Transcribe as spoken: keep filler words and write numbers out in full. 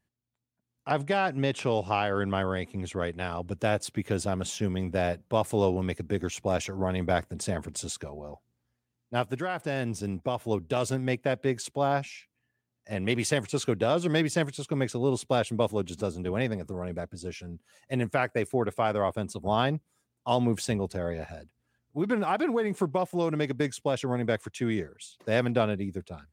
I've got Mitchell higher in my rankings right now, but that's because I'm assuming that Buffalo will make a bigger splash at running back than San Francisco will. Now, if the draft ends and Buffalo doesn't make that big splash, and maybe San Francisco does, or maybe San Francisco makes a little splash and Buffalo just doesn't do anything at the running back position, and in fact, they fortify their offensive line, I'll move Singletary ahead. We've been I've been waiting for Buffalo to make a big splash at running back for two years. They haven't done it either time.